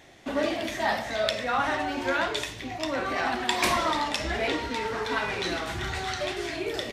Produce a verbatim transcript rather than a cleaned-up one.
Complete the set. So if y'all have any drums, people look out. Thank you for coming though.